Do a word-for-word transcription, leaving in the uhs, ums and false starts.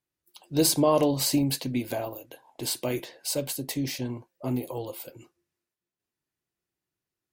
This model seems to be valid, despite substitution on the olefin.